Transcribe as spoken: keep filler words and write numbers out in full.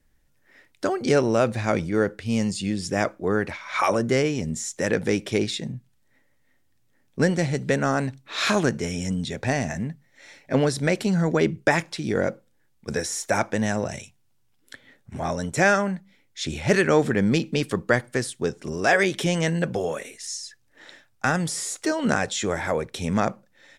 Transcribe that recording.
Don't you love how Europeans use that word holiday instead of vacation? Linda had been on holiday in Japan and was making her way back to Europe with a stop in L A. While in town, she headed over to meet me for breakfast with Larry King and the boys. I'm still not sure how it came up,